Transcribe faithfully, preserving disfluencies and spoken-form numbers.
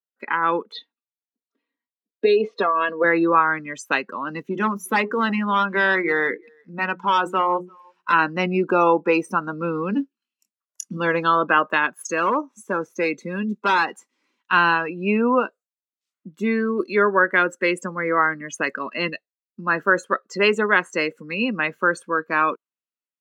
out based on where you are in your cycle. And if you don't cycle any longer, you're menopausal, um, then you go based on the moon. I'm learning all about that still, so stay tuned. But uh, you do your workouts based on where you are in your cycle. And my first, today's a rest day for me. And my first workout